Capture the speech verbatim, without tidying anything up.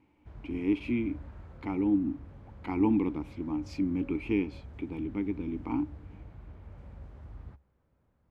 και έχει καλό, καλό πρωτάθλημα, συμμετοχές κτλ. κτλ.